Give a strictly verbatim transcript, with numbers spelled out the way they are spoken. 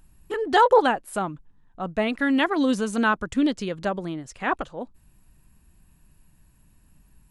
and double that sum. A banker never loses an opportunity of doubling his capital.